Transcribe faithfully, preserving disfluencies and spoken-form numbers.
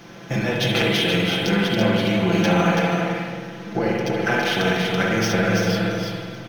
In education, there's no you and I. Wait, actually, I guess there is.